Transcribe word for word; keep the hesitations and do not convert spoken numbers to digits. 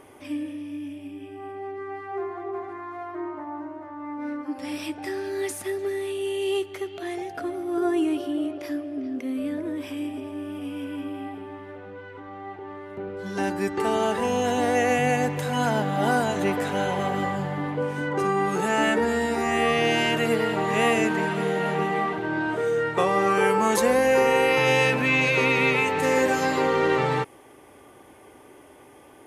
बहता समय एक पल को यही थम गया है, लगता है था लिखा तू है मेरे लिए, और मुझे